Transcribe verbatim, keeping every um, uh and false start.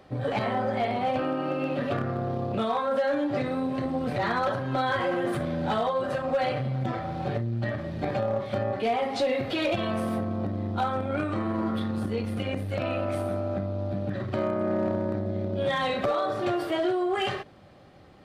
L A, more than two thousand miles out away. Get your kicks on Route sixty-six. Now you both lose the